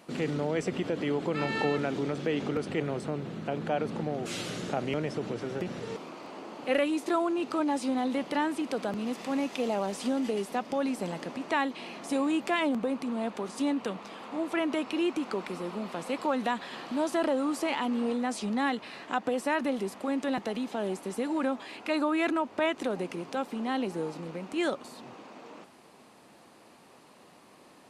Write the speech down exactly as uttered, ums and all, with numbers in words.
que no es equitativo con, con algunos vehículos que no son tan caros como camiones o cosas así. El Registro Único Nacional de Tránsito también expone que la evasión de esta póliza en la capital se ubica en un veintinueve por ciento, un frente crítico que según Fasecolda no se reduce a nivel nacional, a pesar del descuento en la tarifa de este seguro que el gobierno Petro decretó a finales de dos mil veintidós.